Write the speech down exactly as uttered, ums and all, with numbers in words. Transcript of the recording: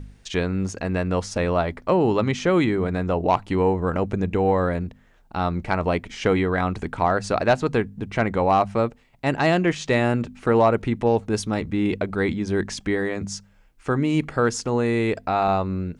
questions, and then they'll say like, oh, let me show you, and then they'll walk you over and open the door and um, kind of like show you around the car. So that's what they're, they're trying to go off of. And I understand for a lot of people this might be a great user experience. For me personally, um,